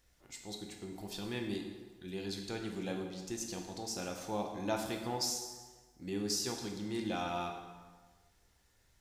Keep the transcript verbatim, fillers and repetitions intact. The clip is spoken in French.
Je pense que tu peux me confirmer, mais les résultats au niveau de la mobilité, ce qui est important, c'est à la fois la fréquence, mais aussi, entre guillemets, la,